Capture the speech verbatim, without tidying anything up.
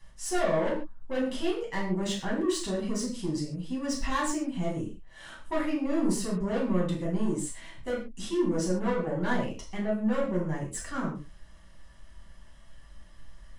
So, when King Anguish understood his accusing, he was passing heavy, for he knew Sir Blamor de Ganis, that he was a noble knight, and of noble knights come.